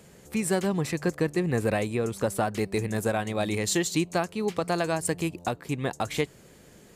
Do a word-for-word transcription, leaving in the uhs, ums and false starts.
काफी ज्यादा मशक्कत करते हुए नजर आएगी और उसका साथ देते हुए नजर आने वाली है सृष्टि, ताकि वो पता लगा सके कि आखिर में अक्षय